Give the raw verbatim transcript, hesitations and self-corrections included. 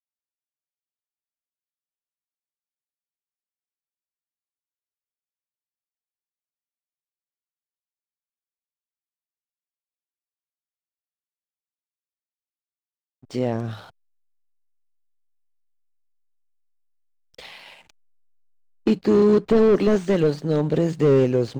Ya. ¿Y tú te burlas de los nombres de los